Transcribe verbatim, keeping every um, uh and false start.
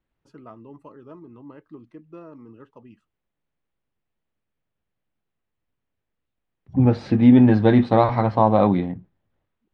اللي عندهم فقر دم ان هم ياكلوا الكبده من غير طبيخ. بس دي بالنسبة لي بصراحة حاجة صعبة قوي يعني.